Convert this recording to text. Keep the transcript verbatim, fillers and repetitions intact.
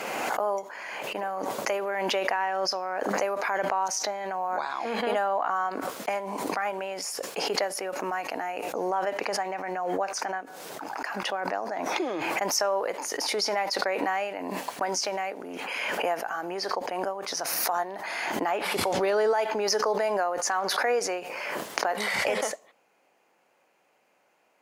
oh, you know, they were in Jay Giles or they were part of Boston or, wow. mm-hmm. you know, um, and Brian Mees, he does the open mic and I love it because I never know what's going to come to our building. Hmm. And so it's, it's Tuesday night's a great night, and Wednesday night we, we have um, musical bingo, which is a fun night. People really like musical bingo. It sounds crazy, but it's